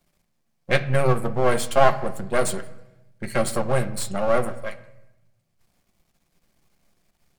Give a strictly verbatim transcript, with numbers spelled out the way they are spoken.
It knew of the boy's talk with the desert, because the winds know everything.